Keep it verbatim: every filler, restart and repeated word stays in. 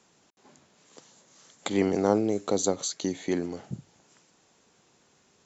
криминальные казахские фильмы